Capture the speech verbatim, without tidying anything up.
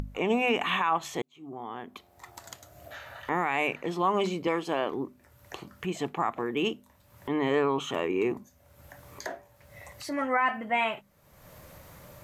any house that you want. Alright, as long as you, there's a piece of property, and it'll show you. Someone robbed the bank.